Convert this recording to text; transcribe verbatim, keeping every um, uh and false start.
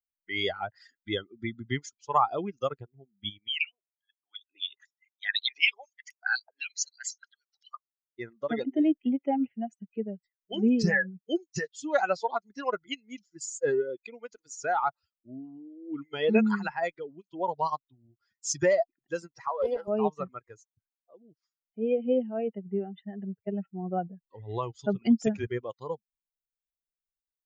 بيع بي بي بي بيمشوا بسرعة أوي لدرجة إنهم بيميلوا وال يعني إيديهم بتبقى لامسة الأسفل وهي بتتحرك، يعني طب لدرجة انت ليه ليه تعمل في نفسك كده؟ ليه ممتع يعني؟ ممتع تسوق على سرعة مئتين وأربعين ميل في الس... آه، كيلو متر في الساعة، والميلان مم. أحلى حاجة، وأنتوا ورا بعض وسباق لازم تحاول هي لازم تحافظ على هوايتك المركز. أوف. هي هي هوايتك دي بقى، مش هنقدر نتكلم في الموضوع ده. والله وصوت طب انت الموتوسيكل بيبقى طرب.